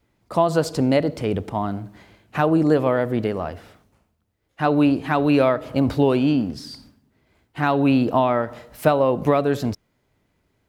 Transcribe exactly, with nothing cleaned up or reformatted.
cause us to meditate upon how we live our everyday life, how we, how we are employees, how we are fellow brothers and